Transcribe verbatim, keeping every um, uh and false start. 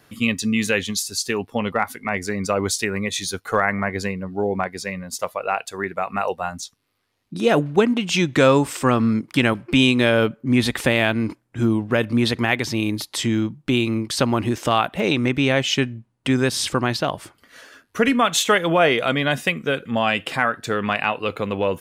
Speaking into newsagents to steal pornographic magazines, I was stealing issues of Kerrang magazine and Raw magazine and stuff like that to read about metal bands. Yeah, when did you go from, you know, being a music fan who read music magazines to being someone who thought, hey, maybe I should do this for myself? Pretty much straight away. I mean, I think that my character and my outlook on the world